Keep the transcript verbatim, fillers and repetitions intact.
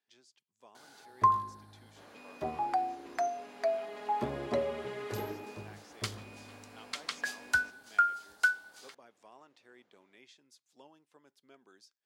Just voluntary institution. Not by salaries and managers, but by voluntary donations flowing from its members